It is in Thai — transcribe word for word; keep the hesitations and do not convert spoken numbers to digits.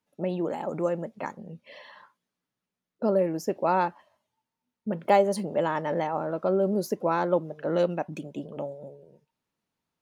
ไม่อยู่แล้วด้วยเหมือนกัน ก็เลยรู้สึกว่า มันใกล้จะถึงเวลานั้นแล้ว แล้วก็เริ่มรู้สึกว่า ลมมันก็เริ่มแบบดิ่ง ๆ ลง